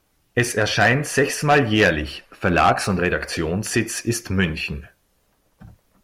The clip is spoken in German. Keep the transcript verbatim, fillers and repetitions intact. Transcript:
Es erscheint sechsmal jährlich, Verlags- und Redaktionssitz ist München.